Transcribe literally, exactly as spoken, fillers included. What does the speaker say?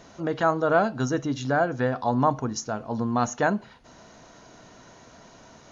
Mekanlara gazeteciler ve Alman polisler alınmazken